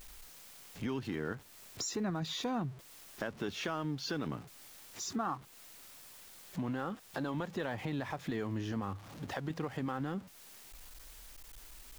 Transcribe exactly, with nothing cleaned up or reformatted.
You'll hear سينما الشام at the Sham Cinema. اسمع منى، أنا ومرتي رايحين لحفلة يوم الجمعة، بتحبي تروحي معنا؟